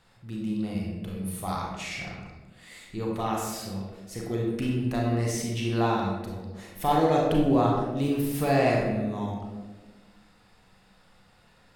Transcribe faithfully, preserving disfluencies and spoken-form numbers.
vi dimento in faccia. Io passo se quel Pinta non è sigillato, farò la tua, l'inferno.